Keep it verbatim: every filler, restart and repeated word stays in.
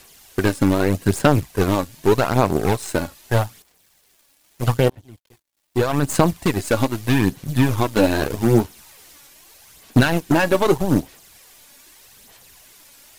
For det som var interessant, det var både jeg og Åse. Ja. Dere er like. Ja, men samtidig så hadde du, du hadde hun... Nei, nei, da var det hun.